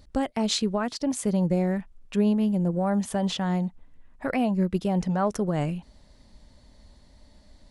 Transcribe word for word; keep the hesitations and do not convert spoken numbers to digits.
But as she watched him sitting there, dreaming in the warm sunshine, her anger began to melt away.